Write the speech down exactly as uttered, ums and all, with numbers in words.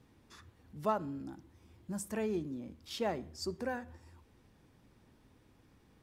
Ванна, настроение, чай с утра